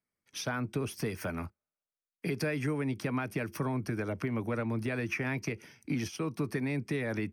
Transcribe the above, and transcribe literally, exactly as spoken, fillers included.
Santo Stefano. E tra i giovani chiamati al fronte della Prima Guerra Mondiale c'è anche il sottotenente